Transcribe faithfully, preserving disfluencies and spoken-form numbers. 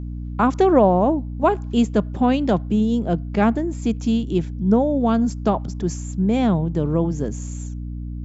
After all, what is the point of being a garden city if no one stops to smell the roses?